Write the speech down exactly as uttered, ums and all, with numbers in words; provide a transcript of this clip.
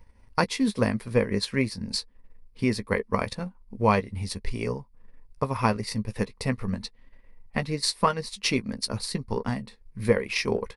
I choose Lamb for various reasons. He is a great writer, wide in his appeal, of a highly sympathetic temperament, and his finest achievements are simple and very short.